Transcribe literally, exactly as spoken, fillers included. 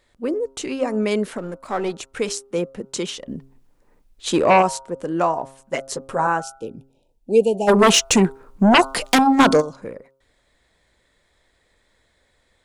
When the two young men from the college pressed their petition, she asked with a laugh that surprised them whether they wished to mock and muddle her.